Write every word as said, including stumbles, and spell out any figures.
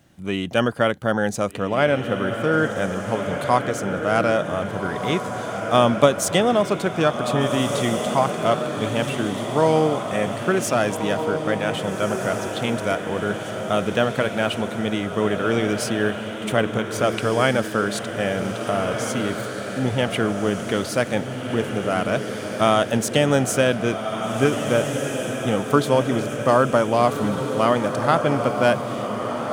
the Democratic primary in South Carolina on February third and the Republican caucus in Nevada on February eighth. Um, but Scanlon also took the opportunity to talk up New Hampshire's role and criticize the effort by National Democrats to change that order. Uh, the Democratic National Committee voted earlier this year to try to put South Carolina first and uh, see if New Hampshire would go second with Nevada. Uh, and Scanlon said that, th- that, you know, first of all, he was barred by law from allowing that to happen, but that